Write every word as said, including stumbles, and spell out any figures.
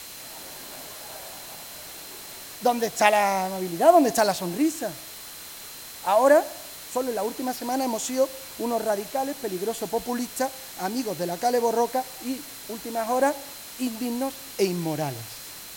¿Dónde está la amabilidad? ¿Dónde está la sonrisa? Ahora, solo en la última semana hemos sido unos radicales, peligrosos populistas, amigos de la Kale Borroka y, últimas horas, indignos e inmorales.